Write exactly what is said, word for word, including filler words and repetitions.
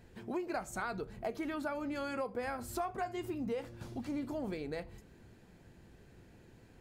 O engraçado é que ele usa a União Europeia só pra defender o que lhe convém, né?